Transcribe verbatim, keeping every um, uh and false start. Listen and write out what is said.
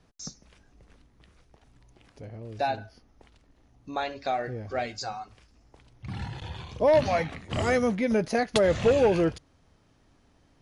The hell is that this? Minecart yeah. rides on. Oh my! I am getting attacked by a bulldozer.